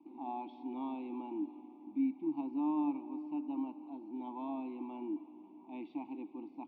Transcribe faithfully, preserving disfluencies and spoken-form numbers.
آشنای من، بی تو هزار غصه دمت از نوای من. ای شهر پر